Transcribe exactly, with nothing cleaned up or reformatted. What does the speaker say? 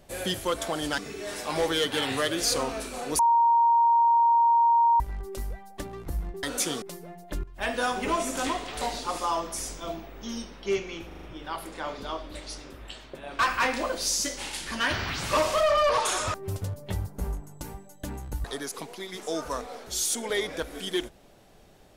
FIFA twenty-nine. I'm over here getting ready, so we'll nineteen. And um, you know, you cannot talk about um, e-gaming in Africa without mentioning. Um, I, I want to sit. Can I? Oh! It is completely over. Sule defeated.